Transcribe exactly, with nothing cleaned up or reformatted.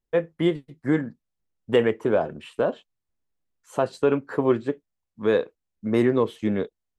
ve bir gül demeti vermişler. Saçlarım kıvırcık ve merinos yünü